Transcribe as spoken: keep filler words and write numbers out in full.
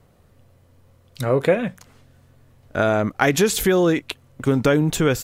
Okay. Um, I just feel like going down to a